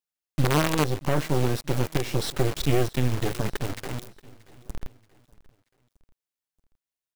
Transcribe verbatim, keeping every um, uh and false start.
Below is a partial list of official scripts used in different countries.